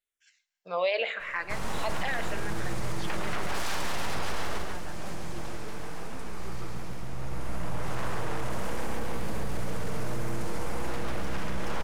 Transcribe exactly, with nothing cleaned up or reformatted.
موالح وحاجات حادقة عشان ما تغذيش. لا لا، بيديكي بروتين.